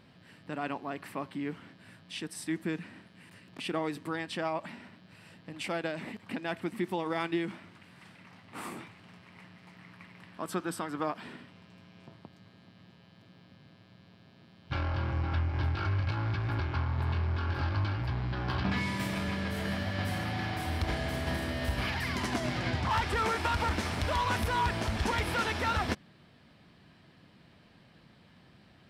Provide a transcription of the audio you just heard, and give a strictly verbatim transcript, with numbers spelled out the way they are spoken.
that I don't like, fuck you. Shit's stupid. You should always branch out and try to connect with people around you. That's what this song's about.